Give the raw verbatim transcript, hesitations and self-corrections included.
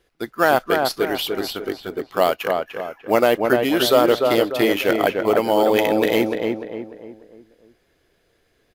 the graphics that are specific to the project. When I produce out of Camtasia, I put them all in a